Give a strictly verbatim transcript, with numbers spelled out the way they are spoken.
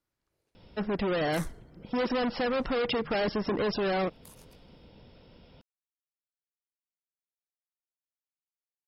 He has won several poetry prizes in Israel